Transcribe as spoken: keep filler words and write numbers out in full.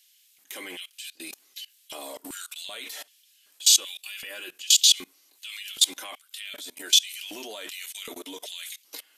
coming up to the uh, rear light. So I've added just some, dummied up some copper tabs in here so you get a little idea of what it would look like